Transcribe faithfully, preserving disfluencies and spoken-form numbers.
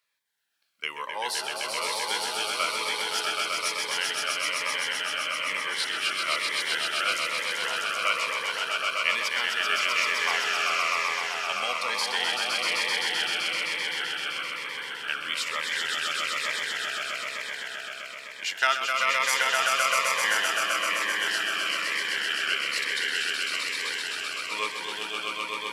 They were also the most visible faculty institutions in University of Chicago's and its composition a multi-stage and restructured. The Chicago